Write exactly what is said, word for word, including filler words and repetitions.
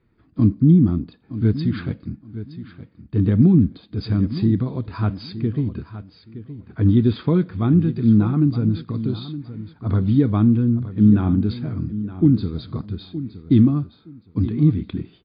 Und niemand wird sie schrecken. Denn der Mund des Herrn Zebaoth hat geredet. Ein jedes Volk wandelt im Namen seines Gottes, aber wir wandeln im Namen des Herrn, unseres Gottes, immer und ewiglich.